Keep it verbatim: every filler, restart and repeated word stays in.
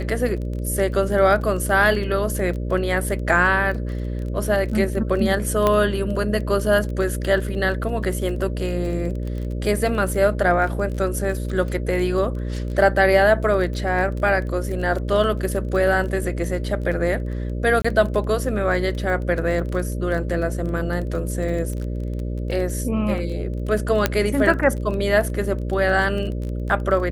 que se, se conservaba con sal y luego se ponía a secar, o sea, que se ponía al sol y un buen de cosas, pues que al final como que siento que, que es demasiado trabajo. Entonces, lo que te digo, trataría de aprovechar para cocinar todo lo que se pueda antes de que se eche a perder, pero que tampoco se me vaya a echar a perder pues durante la semana. Entonces es sí. eh, pues como que diferentes que... comidas que se puedan aprovechar